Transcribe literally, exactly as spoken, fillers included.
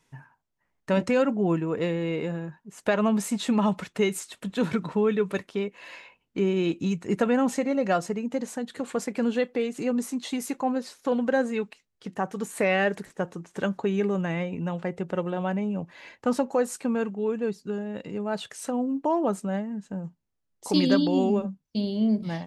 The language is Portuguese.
Então eu tenho orgulho. eh, eh, espero não me sentir mal por ter esse tipo de orgulho, porque e, e, e também não seria legal. Seria interessante que eu fosse aqui no G P e eu me sentisse como eu estou no Brasil, que, que tá tudo certo, que tá tudo tranquilo, né? E não vai ter problema nenhum. Então são coisas que eu me orgulho, eh, eu acho que são boas, né? Essa comida boa, Sim, sim. né?